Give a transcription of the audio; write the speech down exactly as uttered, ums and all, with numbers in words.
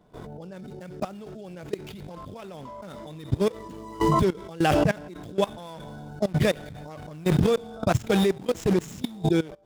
On a mis un panneau où on avait écrit en trois langues. Un, en hébreu, deux, en latin et trois, en, en grec. En, en hébreu, parce que l'hébreu, c'est le signe de,